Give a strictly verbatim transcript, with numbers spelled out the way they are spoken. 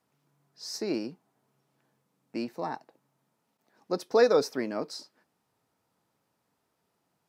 C, B flat. Let's play those three notes.